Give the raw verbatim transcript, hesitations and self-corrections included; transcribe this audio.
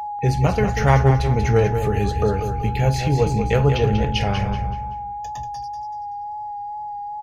His mother traveled to Madrid for his birth because he was an illegitimate child.